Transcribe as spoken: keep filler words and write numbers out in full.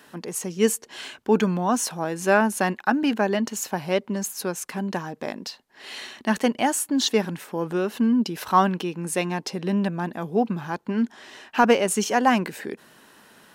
und Essayist Bodo Morshäuser sein ambivalentes Verhältnis zur Skandalband. Nach den ersten schweren Vorwürfen, die Frauen gegen Sänger Till Lindemann erhoben hatten, habe er sich allein gefühlt.